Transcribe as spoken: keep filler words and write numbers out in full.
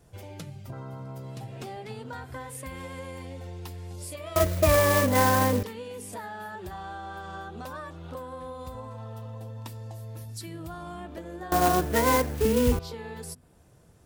Terima kasih setenan di salamat po to our beloved teachers.